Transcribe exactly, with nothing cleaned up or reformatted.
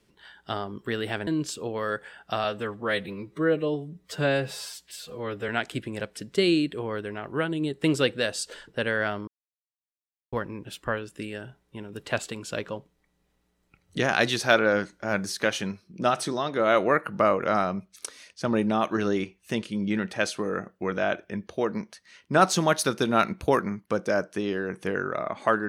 um, really having or uh, they're writing brittle tests, or they're not keeping it up to date, or they're not running it, things like this that are um, important as part of the uh, you know the testing cycle. Yeah, I just had a, a discussion not too long ago at work about um, somebody not really thinking unit tests were, were that important. Not so much that they're not important, but that they're they're uh, harder